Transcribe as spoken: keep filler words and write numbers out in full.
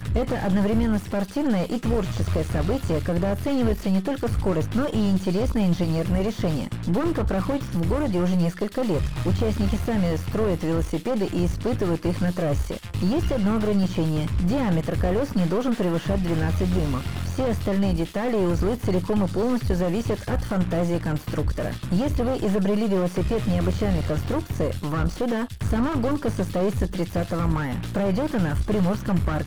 Это одновременно спортивное и творческое событие, когда оценивается не только скорость, но и интересные инженерные решения. Гонка проходит в городе уже несколько лет. Участники сами строят велосипеды и испытывают их на трассе. Есть одно ограничение – диаметр колес не должен превышать двенадцать дюймов. Все остальные детали и узлы целиком и полностью зависят от фантазии конструктора. Если вы изобрели велосипед необычайной конструкции, вам сюда. Сама гонка состоится тридцатого мая. Пройдет она в Приморском парке.